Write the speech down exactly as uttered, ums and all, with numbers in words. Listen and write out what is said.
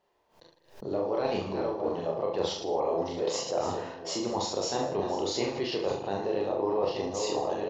Lavorare in gruppo nella propria scuola o università si dimostra sempre un modo semplice per prendere la loro attenzione.